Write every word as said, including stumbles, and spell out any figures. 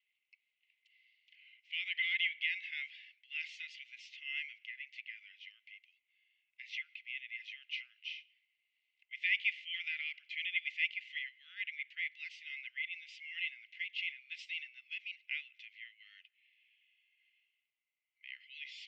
Father God, you again have blessed us with this time of getting together as your people, as your community, as your church. We thank you for that opportunity. We thank you for your word, and we pray a blessing on the reading this morning and the preaching and listening and the living out of your word. May your Holy Spirit